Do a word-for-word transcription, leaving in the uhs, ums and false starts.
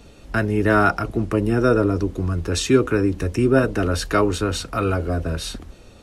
Anirà acompanyada de la documentació acreditativa de les causes al·legades.